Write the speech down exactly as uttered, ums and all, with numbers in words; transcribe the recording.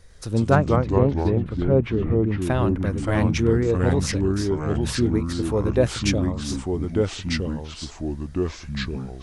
of indictment against him for perjury had been found by the grand jury at Middlesex a few weeks before the death of Charles.